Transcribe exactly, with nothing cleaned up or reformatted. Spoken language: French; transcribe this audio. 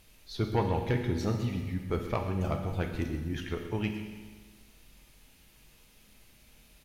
Cependant, quelques individus peuvent parvenir à contracter les muscles auriculaires.